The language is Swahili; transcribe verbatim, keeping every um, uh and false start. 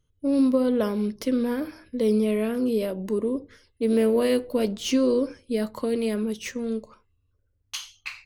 Umbo la mtima lenye rangi ya buluu limewekwa juu ya koni ya machungwa.